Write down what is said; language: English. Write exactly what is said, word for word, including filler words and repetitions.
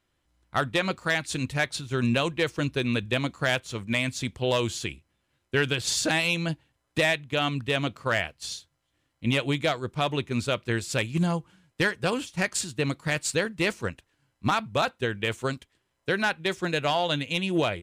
Our Democrats in Texas are no different than the Democrats of Nancy Pelosi. They're the same dadgum Democrats. And yet we got Republicans up there to say, you know, they're, those Texas Democrats, they're different. My butt, they're different. They're not different at all in any way.